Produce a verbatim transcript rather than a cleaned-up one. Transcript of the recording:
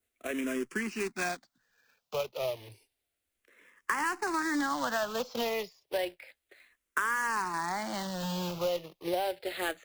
I mean, I appreciate that, but um, I also want to know what our listeners like. I would love to have